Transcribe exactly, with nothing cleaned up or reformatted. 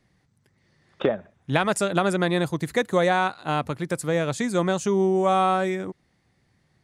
כן. למה, למה זה מעניין איך הוא תפקד? כי הוא היה הפרקליט הצבאי הראשי, זה אומר שהוא